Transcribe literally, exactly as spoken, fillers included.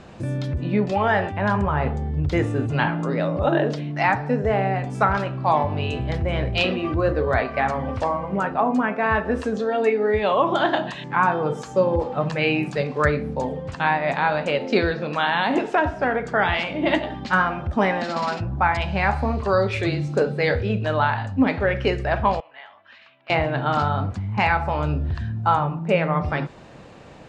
You won. And I'm like, this is not real. After that, Sonic called me, and then Amy Witherite got on the phone. I'm like, oh my God, this is really real. I was so amazed and grateful. I, I had tears in my eyes. I started crying. I'm planning on buying half on groceries because they're eating a lot. My grandkids at home now. And uh, half on um, paying off my